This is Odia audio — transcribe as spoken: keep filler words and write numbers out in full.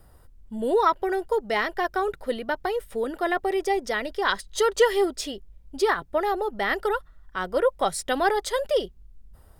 ମୁଁ ଆପଣଙ୍କୁ ବ୍ୟାଙ୍କ ଆକାଉଣ୍ଟ ଖୋଲିବା ପାଇଁ ଫୋନ୍ କଲା ପରେ ଯାଇ ଜାଣିକି ଆଶ୍ଚର୍ଯ୍ୟ ହେଉଛି ଯେ ଆପଣ ଆମ ବ୍ୟାଙ୍କର ଆଗରୁ କଷ୍ଟମର୍ ଅଛନ୍ତି!